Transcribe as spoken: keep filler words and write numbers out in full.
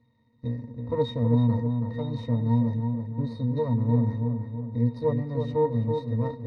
殺しはならない、監視はならない、盗んではならない、偽りの証言をしては